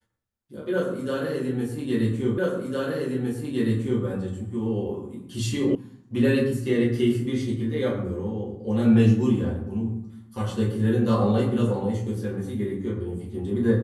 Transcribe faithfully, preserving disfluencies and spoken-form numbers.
Ya biraz idare edilmesi gerekiyor. Biraz idare edilmesi gerekiyor bence. Çünkü o kişi o bilerek isteyerek keyfi bir şekilde yapmıyor. O ona mecbur yani. Bunu karşıdakilerin de anlayıp biraz anlayış göstermesi gerekiyor benim fikrimce. Bir de